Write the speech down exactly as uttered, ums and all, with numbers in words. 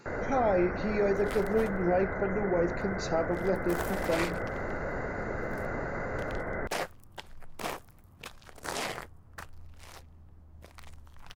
Cai, hi oedd y gyflwynwraig benywaidd cyntaf yng ngwledydd Prydain.